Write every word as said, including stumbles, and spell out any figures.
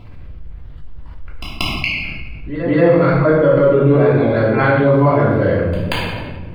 Míema ƒe teƒeɖoɖo ene le bladzo vɔ eve.